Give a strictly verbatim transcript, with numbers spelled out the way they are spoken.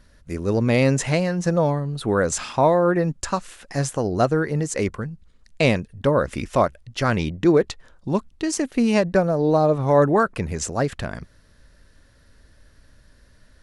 The little man's hands and arms were as hard and tough as the leather in his apron, and Dorothy thought Johnny Dooit looked as if he had done a lot of hard work in his lifetime.